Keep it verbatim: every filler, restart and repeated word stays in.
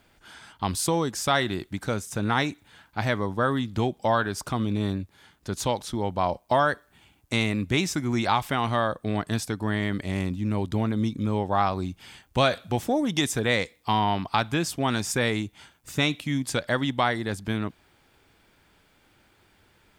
I'm so excited because tonight I have a very dope artist coming in to talk to about art. And basically, I found her on Instagram and, you know, doing the Meek Mill rally. But before we get to that, um, I just want to say thank you to everybody that's been